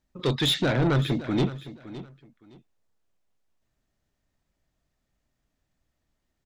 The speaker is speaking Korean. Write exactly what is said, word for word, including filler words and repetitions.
또 드시나요, 남편분이?